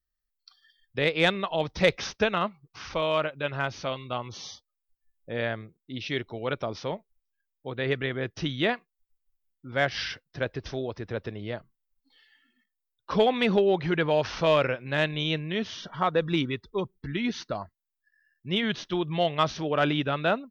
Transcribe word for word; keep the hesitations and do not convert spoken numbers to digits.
Det är en av texterna för den här söndagens eh, i kyrkoåret alltså. Och det är Hebreerbrevet tio, vers trettiotvå till trettionio. Kom ihåg hur det var förr när ni nyss hade blivit upplysta. Ni utstod många svåra lidanden